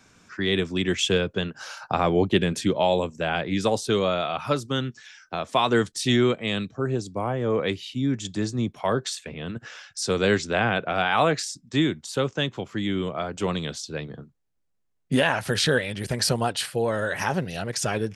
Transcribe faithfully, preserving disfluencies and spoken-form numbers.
creative leadership, and uh, we'll get into all of that. He's also a, a husband, a father of two, and per his bio, a huge Disney Parks fan. So there's that. Uh, Alex, dude, so thankful for you uh, joining us today, man. Yeah, for sure, Andrew. Thanks so much for having me. I'm excited